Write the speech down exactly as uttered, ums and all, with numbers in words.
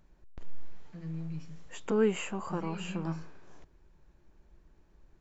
что еще хорошего